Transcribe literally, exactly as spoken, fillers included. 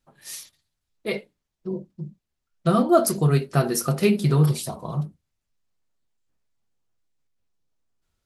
え、ど何月頃行ったんですか？天気どうでしたか？